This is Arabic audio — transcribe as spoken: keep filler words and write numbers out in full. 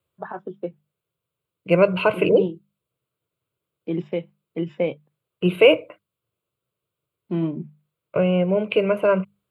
بحرف الف. جماد بحرف الايه؟ الف. الفاء. الفاء. امم ممكن مثلا